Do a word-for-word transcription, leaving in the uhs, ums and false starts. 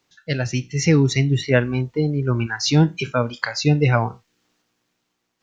El aceite se usa industrialmente en iluminación y fabricación de jabón.